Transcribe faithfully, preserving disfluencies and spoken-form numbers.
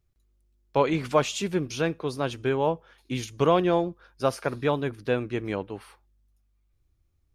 "Po ich właściwym brzęku znać było, iż bronią zaskarbionych w dębie miodów."